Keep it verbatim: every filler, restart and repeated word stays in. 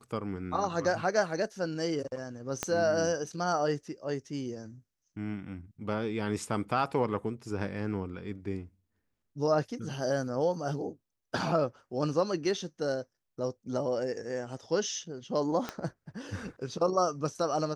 اكتر اه، من حاجات حاجة حاجات فنية يعني، بس امم آه، اسمها اي تي اي تي يعني. امم ب- يعني استمتعت ولا كنت زهقان ولا ايه الدنيا؟ هو اكيد زهقان، هو ما هو هو نظام الجيش، انت لو لو هتخش ان شاء الله ان شاء الله، بس انا